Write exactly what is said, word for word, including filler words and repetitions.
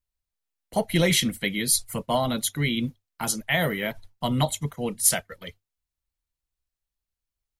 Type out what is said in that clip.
Population figures for Barnards Green as an area are not recorded separately.